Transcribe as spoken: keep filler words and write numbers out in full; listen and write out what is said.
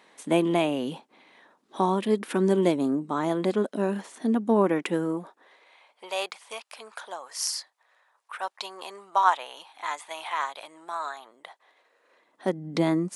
they lay, parted from the living by a little earth and a board or two, laid thick and close, corrupting in body as they had in mind. A dense